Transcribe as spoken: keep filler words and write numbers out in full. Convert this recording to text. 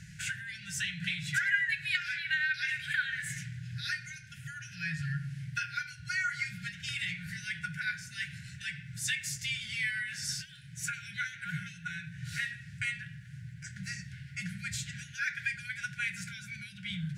sure we're on the same page here. I don't think we are either, I'm gonna be honest. I brought the fertilizer that I'm aware you've been eating for like the past like like sixty years. So about about that. And and the, in which the lack of it going to the plants is causing them all to be